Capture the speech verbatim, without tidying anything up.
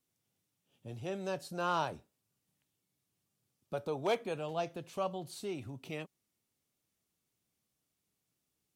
and him that's nigh. But the wicked are like the troubled sea, who can't